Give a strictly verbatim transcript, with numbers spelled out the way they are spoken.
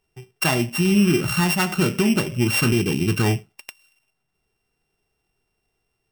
在今日哈萨克东北部设立的一个州。